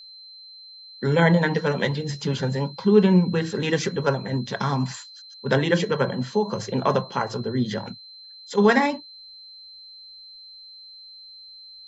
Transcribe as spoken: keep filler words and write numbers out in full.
learning and development institutions, including with leadership development, um, with a leadership development focus in other parts of the region. So when I